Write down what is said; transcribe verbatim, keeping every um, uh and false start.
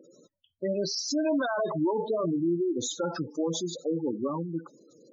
In a cinematic, wrote down maneuver, the special forces overwhelmed the